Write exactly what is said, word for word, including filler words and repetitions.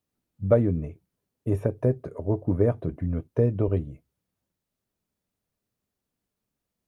bâillonné, et sa tête recouverte d'une taie d'oreiller.